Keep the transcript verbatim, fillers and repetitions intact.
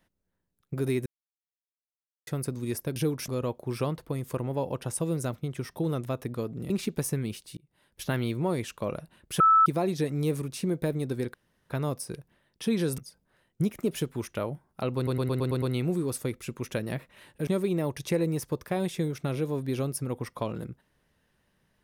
Gdy dwa tysiące dwudziestego roku rząd poinformował o czasowym zamknięciu szkół na dwa tygodnie, więksi pesymiści, przynajmniej w mojej szkole, przekiwali, że nie wrócimy pewnie do Wielkanocy, czyli że nikt nie przypuszczał, albo bo, bo, bo, bo nie mówił o swoich przypuszczeniach, że uczniowie i nauczyciele nie spotkają się już na żywo w bieżącym roku szkolnym.